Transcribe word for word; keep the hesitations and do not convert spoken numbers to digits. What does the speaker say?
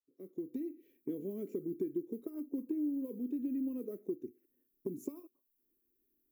à côté et on va mettre la bouteille de coca à côté ou la bouteille de limonade à côté. Comme ça,